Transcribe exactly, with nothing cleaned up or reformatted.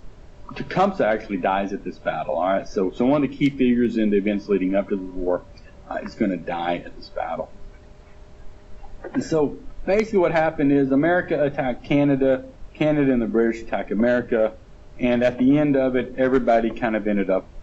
Tecumseh actually dies at this battle. All right, so so one of the key figures in the events leading up to the war uh, is going to die at this battle. And so basically, what happened is America attacked Canada, Canada and the British attacked America, and at the end of it, everybody kind of ended up